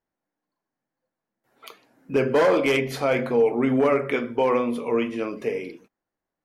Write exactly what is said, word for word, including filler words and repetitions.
The Vulgate cycle reworked Boron's original tale.